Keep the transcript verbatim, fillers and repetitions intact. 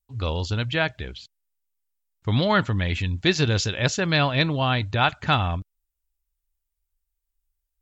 goals and objectives. For more information, visit us at S M L N Y dot com